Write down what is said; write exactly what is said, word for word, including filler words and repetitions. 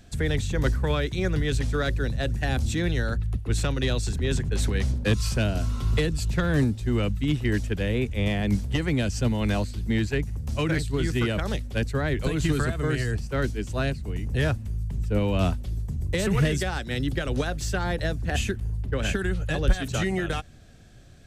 Phoenix, Jim McCroy, Ian the music director, and Ed Paff Junior with somebody else's music this week. It's uh, Ed's turn to uh, be here today and giving us someone else's music. Otis Thank was you the for uh, coming. That's right. Thank Otis you for was the first to start this last week. Yeah. So, uh, Ed so what has, do you got, man? You've got a website, Ed Paff. Sure, go ahead. Sure do. I'll let you talk about it.